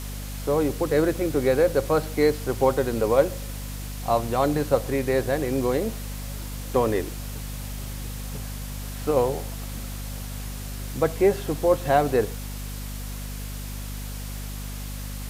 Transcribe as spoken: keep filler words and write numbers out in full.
So you put everything together, the first case reported in the world of jaundice of three days and ingoing toenail. So, but case reports have their